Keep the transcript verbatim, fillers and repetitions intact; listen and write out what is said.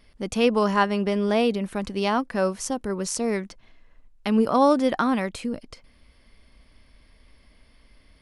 The table having been laid in front of the alcove, supper was served, and we all did honor to it.